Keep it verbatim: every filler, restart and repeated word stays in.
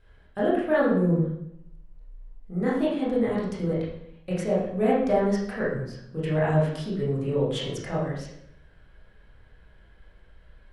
I looked around the room. Nothing had been added to it except red damask curtains, which were out of keeping with the old chintz covers.